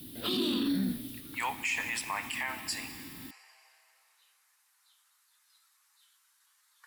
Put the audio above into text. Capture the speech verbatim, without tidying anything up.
Yorkshire is my county.